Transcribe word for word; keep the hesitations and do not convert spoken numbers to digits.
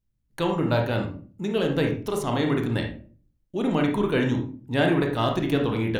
Account ഉണ്ടാക്കാൻ നിങ്ങൾ എന്താ ഇത്ര സമയമെടുക്കുന്നേ? ഒരു മണിക്കൂർ കഴിഞ്ഞു ഞാനിവിടെ കാത്തിരിക്കാൻ തുടങ്ങിയിട്ട്.